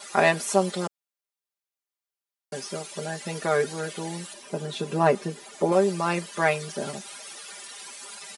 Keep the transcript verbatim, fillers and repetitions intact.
I am sometimes myself when I think over it all, that I should like to blow my brains out.